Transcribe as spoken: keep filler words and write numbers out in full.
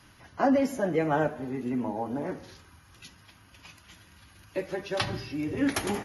Adesso andiamo ad aprire il limone e facciamo uscire il succo.